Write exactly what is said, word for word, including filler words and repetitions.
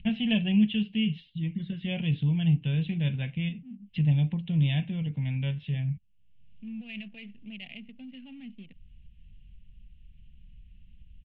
Ah, sí, la verdad hay muchos tips. Yo incluso hacía resúmenes y todo eso, y la verdad que Mm, si tengo oportunidad te lo recomiendo al cien. Bueno, pues mira, ese consejo me sirve.